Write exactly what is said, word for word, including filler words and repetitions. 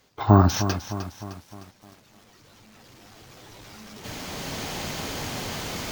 past,